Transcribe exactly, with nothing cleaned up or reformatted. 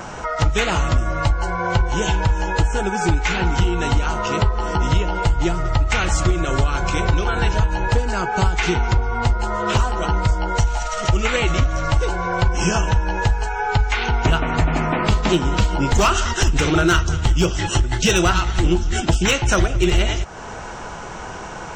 Velani, yeah, ufana kuzinkani hina yake, yeah, yang mtansi wina wake, no manager, pena pake, alright, you ready? Yeah, yeah, mm, mkwa, ndogo mna nako, yo, jelewa, mm, nyeta we, ine,